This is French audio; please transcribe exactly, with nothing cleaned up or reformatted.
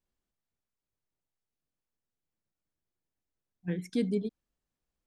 Ouais, ce qui est délicat.